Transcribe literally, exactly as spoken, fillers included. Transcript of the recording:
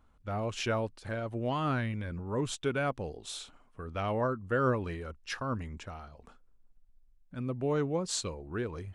Thou shalt have wine and roasted apples, for thou art verily a charming child." And the boy was so, really.